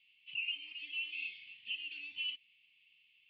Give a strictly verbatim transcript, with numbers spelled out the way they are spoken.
പണം ഊറ്റി വാങ്ങി രണ്ട് രൂപ